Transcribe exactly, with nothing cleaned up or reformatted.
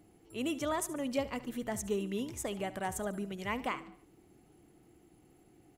Ini jelas menunjang aktivitas gaming sehingga terasa lebih menyenangkan.